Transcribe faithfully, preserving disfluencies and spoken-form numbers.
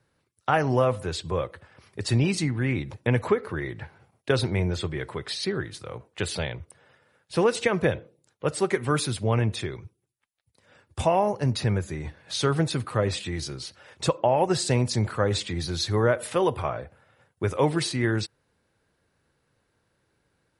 I love this book. It's an easy read and a quick read. Doesn't mean this will be a quick series, though. Just saying. So let's jump in. Let's look at verses one and two. Paul and Timothy, servants of Christ Jesus, to all the saints in Christ Jesus who are at Philippi, with overseers